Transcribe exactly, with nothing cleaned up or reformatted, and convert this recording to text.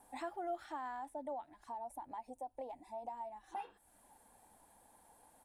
ถ้าคุณลูกค้าสะดวกนะคะเราสามารถที่จะเปลี่ยนให้ได้นะคะ